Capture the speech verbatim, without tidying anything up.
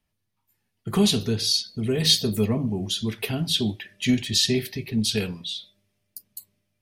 Because of this, the rest of the Rumbles were cancelled due to safety concerns.